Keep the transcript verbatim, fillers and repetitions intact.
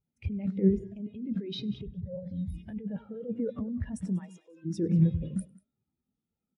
connectors, and integration capabilities under the hood of your own customizable user interface.